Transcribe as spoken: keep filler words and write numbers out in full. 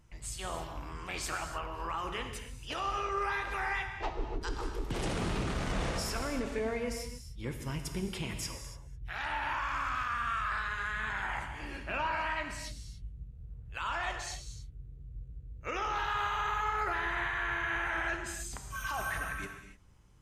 You miserable rodent! You'll regret it! Uh-oh. Sorry, Nefarious. Your flight's been cancelled. Ah! Lawrence! Lawrence! Lawrence! How can I be...